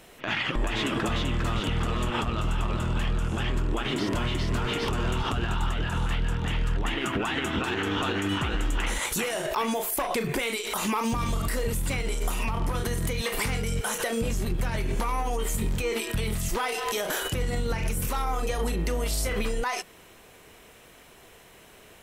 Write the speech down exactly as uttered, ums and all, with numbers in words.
Yeah, I'm a fucking bandit. Uh, my mama couldn't stand it. Uh, my brothers, they left-handed. Uh, that means we got it wrong. If we get it, it's right. Yeah, feeling like it's long. Yeah, we do it every night.